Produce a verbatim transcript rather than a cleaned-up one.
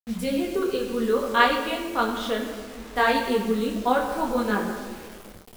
যেহেতু এগুলো eigen function তাই এগুলি অর্থোগোনাল।